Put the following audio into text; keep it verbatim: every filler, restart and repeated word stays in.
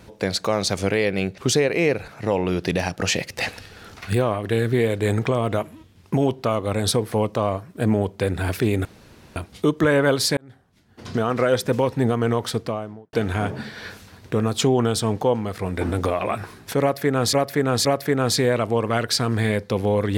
Cancerförening. Hur ser er roll ut i det här projektet? Ja, det är vi är den glada mottagaren som får ta emot den här fina upplevelsen med andra österbottningar, men också ta emot den här donationen som kommer från den här galan. För att finansiera, att finansiera vår verksamhet och vår